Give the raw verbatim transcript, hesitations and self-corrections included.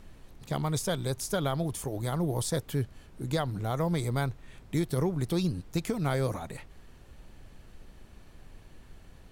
kan man istället ställa motfrågan oavsett hur, hur gamla de är, men det är ju inte roligt att inte kunna göra det.